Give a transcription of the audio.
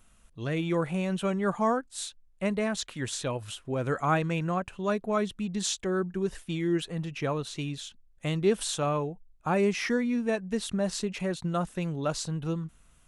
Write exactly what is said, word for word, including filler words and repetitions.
Lay your hands on your hearts, and ask yourselves whether I may not likewise be disturbed with fears and jealousies, and if so, I assure you that this message has nothing lessened them.